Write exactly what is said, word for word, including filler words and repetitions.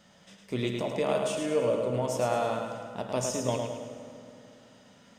que les températures commencent à, à passer dans,